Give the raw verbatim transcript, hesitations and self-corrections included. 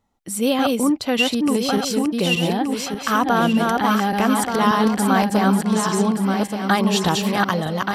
sehr unterschiedliche Zugänge, aber mit einer ganz klaren gemeinsamen Vision, eine Stadt für alle.